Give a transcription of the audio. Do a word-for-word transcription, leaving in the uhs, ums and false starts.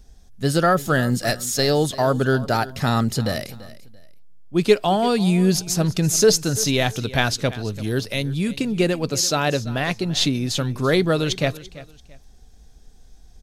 Visit our friends at sales arbiter dot com today. We could all use some consistency after the past couple of years, and you can get it with a side of mac and cheese from Gray Brothers Cafe.